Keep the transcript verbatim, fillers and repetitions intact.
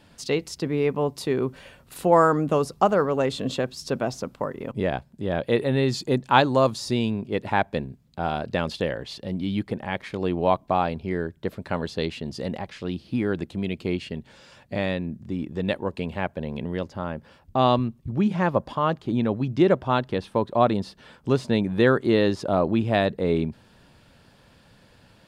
States to be able to form those other relationships to best support you. Yeah, yeah. It, and it is, it, I love seeing it happen uh, downstairs. And you, you can actually walk by and hear different conversations and actually hear the communication and the, the networking happening in real time. Um, we have a podcast, you know, we did a podcast, folks, audience listening. There is, uh, we had a